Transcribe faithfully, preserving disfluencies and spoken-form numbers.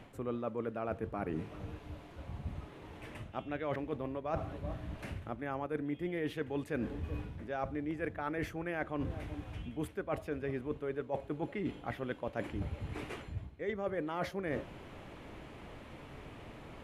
রাসূলুল্লাহ বলে দাঁড়াতে পারি। আপনাকে অসংখ্য ধন্যবাদ। আপনি আমাদের মিটিংয়ে এসে বলছেন যে আপনি নিজের কানে শুনে এখন বুঝতে পারছেন যে হিজবুত তওহীদের বক্তব্য কী, আসলে কথা কী। এইভাবে না শুনে